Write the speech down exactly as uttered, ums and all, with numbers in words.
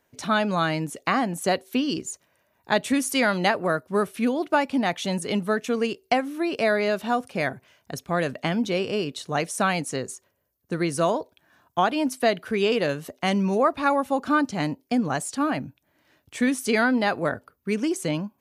timelines, and set fees. At Truth Serum Network, we're fueled by connections in virtually every area of healthcare as part of M J H Life Sciences. The result? Audience-fed creative and more powerful content in less time. Truth Serum Network, releasing